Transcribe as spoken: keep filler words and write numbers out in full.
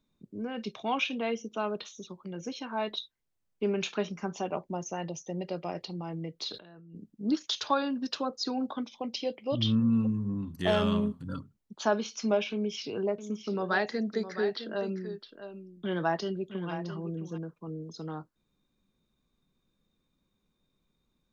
ne, die Branche, in der ich jetzt arbeite, das ist auch in der Sicherheit. Dementsprechend kann es halt auch mal sein, dass der Mitarbeiter mal mit ähm, nicht tollen Situationen konfrontiert wird. Mm, ja, ähm, ja. Jetzt habe ich zum Beispiel mich letztens nochmal weiterentwickelt, weiterentwickelt ähm, ähm, eine Weiterentwicklung reingehauen im Sinne von so einer